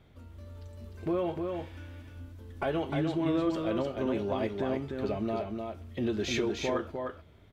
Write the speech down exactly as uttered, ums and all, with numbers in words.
Well, well, I don't use I don't one of those. One of those. I don't really I don't like them because I'm not I'm not into the show part. part.